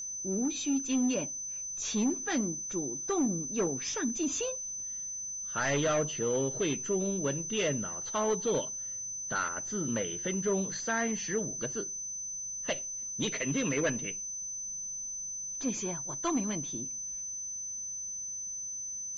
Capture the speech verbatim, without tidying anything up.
无需经验，勤奋主动有上进心，还要求会中文电脑操作，打字每分钟三十五个字。嘿，你肯定没问题。这些我都没问题。